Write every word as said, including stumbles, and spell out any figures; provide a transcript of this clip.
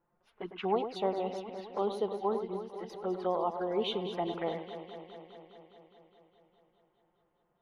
The Joint Service Explosive Ordnance Disposal Operations Center.